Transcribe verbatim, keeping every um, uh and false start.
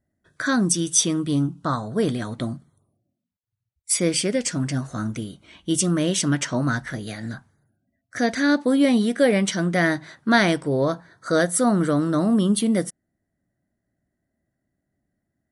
抗击清兵，保卫辽东。此时的崇祯皇帝已经没什么筹码可言了，可他不愿一个人承担卖国和纵容农民军的